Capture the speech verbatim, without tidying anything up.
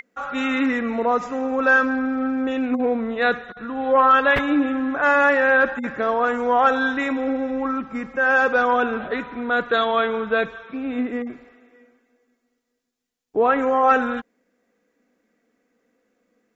فيهم رسولا منهم يتلو عليهم آياتك ويعلمهم الكتاب والحكمة ويزكيهم ويعلمهم